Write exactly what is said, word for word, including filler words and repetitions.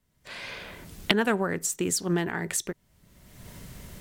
In other words, these women are experiencing